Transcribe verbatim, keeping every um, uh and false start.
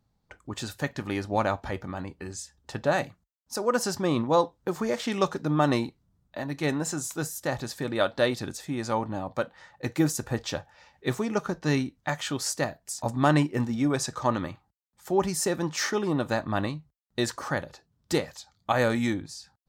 which is effectively is what our paper money is today. So what does this mean? Well, if we actually look at the money, and again, this is this stat is fairly outdated, it's a few years old now, but it gives the picture. If we look at the actual stats of money in the U S economy, forty-seven trillion of that money is credit, debt, I O Us.